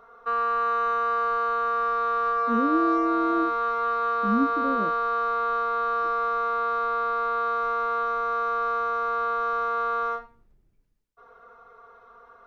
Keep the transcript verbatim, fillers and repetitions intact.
ええー、面白い。